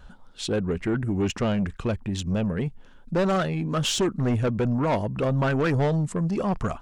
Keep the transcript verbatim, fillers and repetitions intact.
said Richard, who was trying to collect his memory. "Then I must certainly have been robbed on my way home from the opera."